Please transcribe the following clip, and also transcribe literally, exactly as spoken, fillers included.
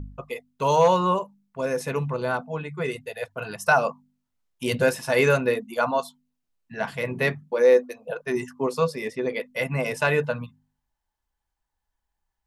porque todo puede ser un problema público y de interés para el Estado. Y entonces es ahí donde, digamos, la gente puede tenderte discursos y decirle que es necesario también.